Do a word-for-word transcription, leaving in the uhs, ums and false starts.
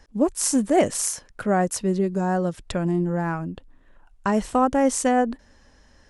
"What's this?" cried Svidrigaïlov, turning round. "I thought I said..."